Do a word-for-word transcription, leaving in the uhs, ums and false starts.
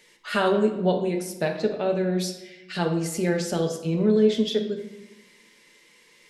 how we, what we expect of others, how we see ourselves in relationship with